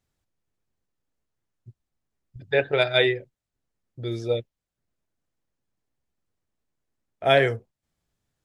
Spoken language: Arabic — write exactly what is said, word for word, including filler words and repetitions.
بتخلق اي. بالظبط. ايوه.